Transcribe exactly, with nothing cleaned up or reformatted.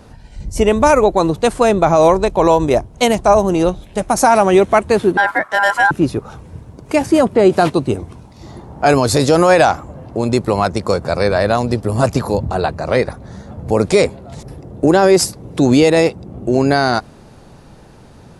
Sin embargo, cuando usted fue embajador de Colombia en Estados Unidos, usted pasaba la mayor parte de su tiempo en el edificio. ¿Qué hacía usted ahí tanto tiempo? A ver, Moisés, yo no era un diplomático de carrera, era un diplomático a la carrera. ¿Por qué? Una vez tuviera una